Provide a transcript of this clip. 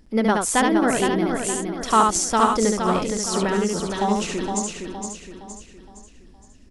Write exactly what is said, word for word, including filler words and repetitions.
In about seven or eight minutes, Toph stopped in a glade surrounded with tall trees.